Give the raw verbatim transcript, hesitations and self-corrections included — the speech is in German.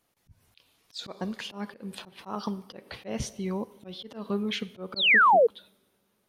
Zur Anklage im Verfahren der Quaestio war jeder römische Bürger befugt.